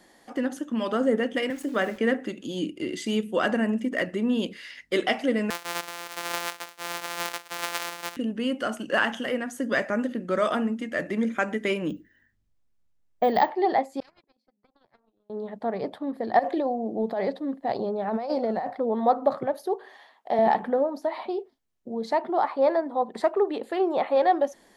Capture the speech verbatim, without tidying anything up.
حطي نفسك في موضوع زي ده، تلاقي نفسك بعد كده بتبقي شيف وقادرة ان انت تقدمي الاكل للناس في البيت. اصل هتلاقي نفسك بقت عندك الجرأة ان انت تقدمي لحد تاني. الاكل الاسيوي بيشدني قوي، يعني طريقتهم في الاكل و- وطريقتهم في يعني عمايل الاكل والمطبخ نفسه. آه، اكلهم صحي، وشكله احيانا هو شكله بيقفلني احيانا، بس